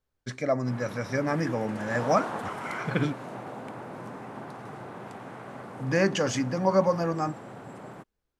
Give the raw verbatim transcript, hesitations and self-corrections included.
Es que la monetización a mí como me da igual. De hecho, si tengo que poner una...